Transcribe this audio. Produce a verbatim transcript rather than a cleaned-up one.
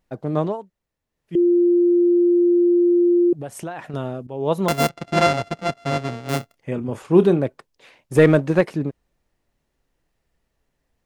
كنا نقط في بس لا احنا بوظنا النقطة دي على فكرة بسبب النوم. هي المفروض انك زي ما اديتك